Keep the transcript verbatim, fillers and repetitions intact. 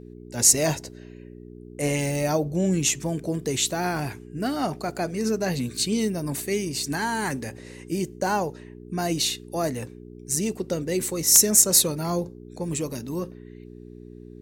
tá certo? É, alguns vão contestar, não, com a camisa da Argentina não fez nada e tal, mas olha, Zico também foi sensacional como jogador.